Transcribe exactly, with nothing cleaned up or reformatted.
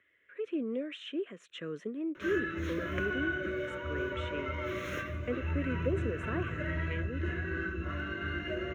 "Pretty nurse she has chosen, indeed, poor lady," exclaimed she, "and a pretty business I have in hand."